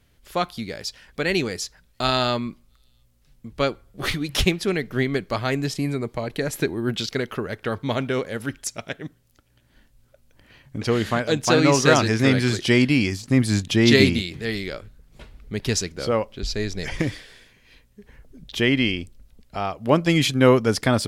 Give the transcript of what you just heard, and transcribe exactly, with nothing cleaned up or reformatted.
Fuck you guys. But anyways, um, but we, we came to an agreement behind the scenes on the podcast that we were just going to correct Armando every time. Until we find, Until find middle ground. His name is J D. His name is J D. J D. There you go. McKissick, though. So, just say his name. J D. Uh, one thing you should know that's kind of